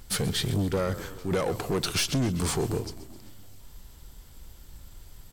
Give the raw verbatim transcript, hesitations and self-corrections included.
functie, hoe, daar, hoe daarop wordt gestuurd bijvoorbeeld.